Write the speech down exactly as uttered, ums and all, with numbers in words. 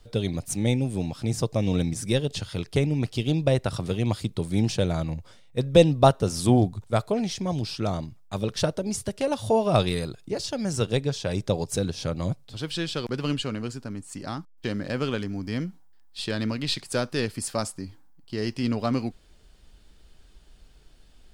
יותר עם עצמנו, והוא מכניס אותנו למסגרת שחלקנו מכירים בה את החברים הכי טובים שלנו, את בן בת הזוג, והכל נשמע מושלם. אבל כשאתה מסתכל אחורה, אריאל, יש שם איזה רגע שהיית רוצה לשנות? אני חושב שיש הרבה דברים שהאוניברסיטה מציעה, שהם מעבר ללימודים, שאני מרגיש שקצת פספסתי, כי הייתי נורא מרוכז.